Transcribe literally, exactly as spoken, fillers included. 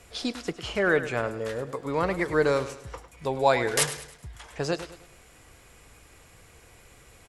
keep the carriage on there, but we want to get rid of the wire because it